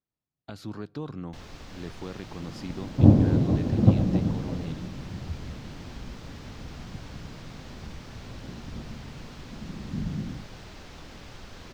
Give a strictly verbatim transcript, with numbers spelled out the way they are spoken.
A su retorno, le fue reconocido el grado de teniente coronel.